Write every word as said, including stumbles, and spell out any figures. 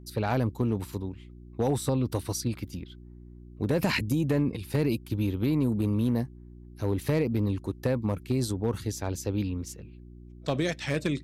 في العالم كله بفضول وأوصل لتفاصيل كتير، وده تحديداً الفارق الكبير بيني وبين مينا، أو الفارق بين الكتاب ماركيز وبورخيس على سبيل المثال. طبيعة حياة